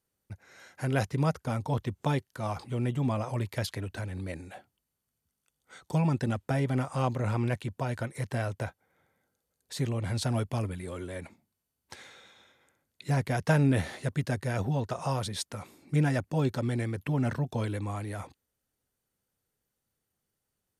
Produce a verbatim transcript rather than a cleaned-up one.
Hän lähti matkaan kohti paikkaa, jonne Jumala oli käskenyt hänen mennä. Kolmantena päivänä Abraham näki paikan etäältä. Silloin hän sanoi palvelijoilleen, jääkää tänne ja pitäkää huolta aasista. Minä ja poika menemme tuonne rukoilemaan ja